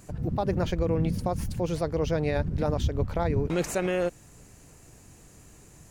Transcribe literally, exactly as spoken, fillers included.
Upadek naszego rolnictwa stworzy zagrożenie dla naszego kraju. My chcemy